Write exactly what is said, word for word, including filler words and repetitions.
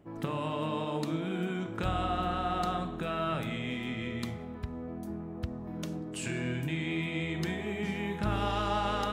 더욱 가까이 주님을 가